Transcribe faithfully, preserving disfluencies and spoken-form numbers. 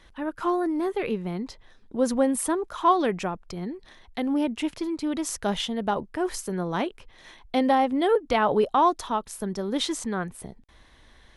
I recall another event was when some caller dropped in and we had drifted into a discussion about ghosts and the like, and I have no doubt we all talked some delicious nonsense.